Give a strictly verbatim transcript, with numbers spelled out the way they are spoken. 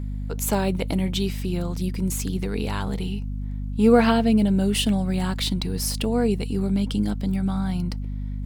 Outside the energy field, you can see the reality. You are having an emotional reaction to a story that you were making up in your mind.